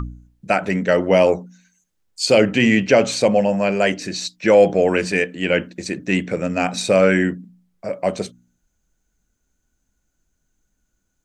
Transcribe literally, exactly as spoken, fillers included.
that didn't go well. So do you judge someone on their latest job, or is it, you know, is it deeper than that? So I, I just